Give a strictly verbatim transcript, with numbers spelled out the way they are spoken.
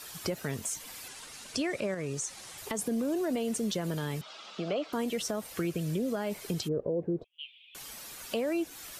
difference. Dear Aries, as the moon remains in Gemini, you may find yourself breathing new life into your old routine. Aries,